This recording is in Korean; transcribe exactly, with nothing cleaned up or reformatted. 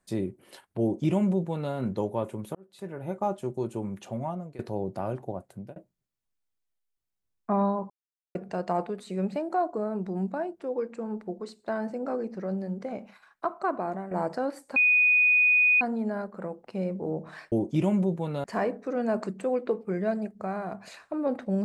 그치. 뭐 이런 부분은 너가 좀 설치를 해가지고 좀 정하는 게 더 나을 것 같은데? 아, 됐다. 나도 지금 생각은 뭄바이 쪽을 좀 보고 싶다는 생각이 들었는데, 아까 말한 라자스탄이나 그렇게 뭐, 뭐 이런 부분은 자이푸르나 그쪽을 또 보려니까 한번 동